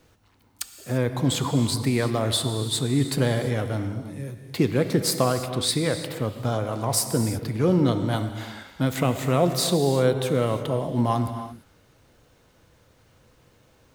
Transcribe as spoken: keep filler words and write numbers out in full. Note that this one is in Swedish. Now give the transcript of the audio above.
konstruktionsdelar så, så är ju trä även tillräckligt starkt och segt för att bära lasten ner till grunden. Men, men framförallt så tror jag att om man